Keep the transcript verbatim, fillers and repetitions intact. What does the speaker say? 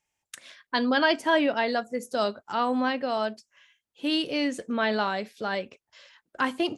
And when I tell you I love this dog, oh my God, he is my life. Like, I think